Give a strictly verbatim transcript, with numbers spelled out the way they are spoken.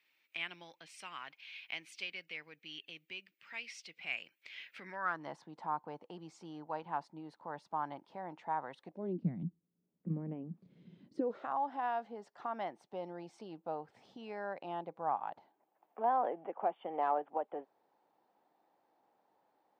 animal Assad and stated there would be a big price to pay. For more on this, we talk with A B C White House News correspondent Karen Travers. Good morning, Karen. Good morning. So how have his comments been received both here and abroad? Well, the question now is what does